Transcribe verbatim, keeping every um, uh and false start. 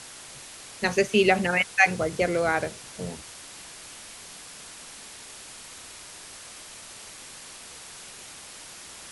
No sé si los noventa en cualquier lugar. Como-